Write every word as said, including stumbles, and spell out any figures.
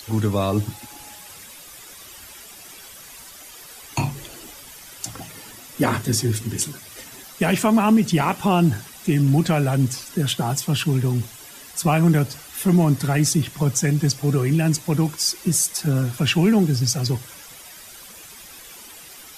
Gute Wahl. Ja, das hilft ein bisschen. Ja, ich fange mal an mit Japan, dem Mutterland der Staatsverschuldung. zweihundertfünfunddreißig Prozent des Bruttoinlandsprodukts ist äh, Verschuldung. Das ist also